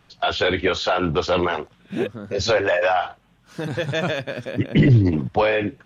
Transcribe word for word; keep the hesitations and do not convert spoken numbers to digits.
a Sergio Santos Hernán. Eso es la edad. Pues